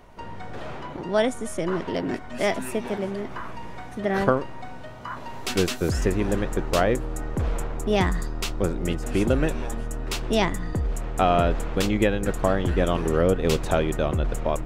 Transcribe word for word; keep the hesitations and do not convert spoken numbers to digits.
What is the city limit? Uh, city limit to drive? Per the, the city limit to drive? Yeah. What does it mean? Speed limit? Yeah. Uh, when you get in the car and you get on the road, it will tell you down at the bottom.